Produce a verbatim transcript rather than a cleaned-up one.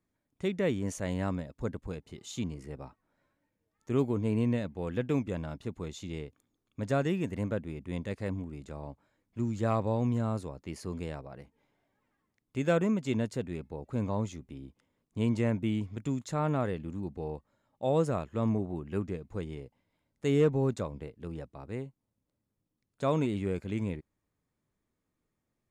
ထိတ်တိုက်ရင်ဆိုင်ရမယ့်အဖွဲ့တစ်ဖွဲ့အဖြစ်ရှိနေစေပါသူတို့ကိုနှိမ်နင်းတဲ့အပေါ်လက်တုံ့ပြန်တာဖြစ်ဖွယ်ရှိတဲ့မကြသေးခင်သတင်းပတ်တွေအတွင်းတိုက်ခိုက်မှုတွေကြောင့်လူရာပေါင်းများစွာသေဆုံးခဲ့ရပါတယ်ဒေသတွင်းမကျေနပ်ချက်တွေအပေါ်ခွင့်ကောင်းယူပြီးငြိမ်းချမ်းပြီးမတူခြားနာတဲ့လူထုအပေါ်ဩဇာလွှမ်းမိုးဖို့လုပ်တဲ့အဖွဲ့ရဲ့တရေဘောကြောင့်တဲ့လုပ်ရပါပဲကျောင်းနေအရွယ်ကလေးငယ်